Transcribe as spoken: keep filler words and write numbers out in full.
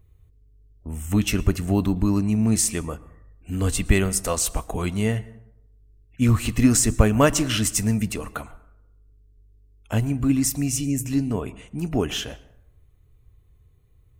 Вычерпать воду было немыслимо, но теперь он стал спокойнее и ухитрился поймать их жестяным ведерком. Они были с мизинец длиной, не больше.